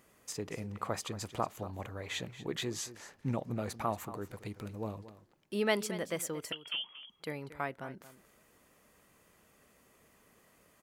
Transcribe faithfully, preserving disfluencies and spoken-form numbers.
in questions of platform moderation, which is not the most powerful group of people in the world. You mentioned that this all took during Pride Month.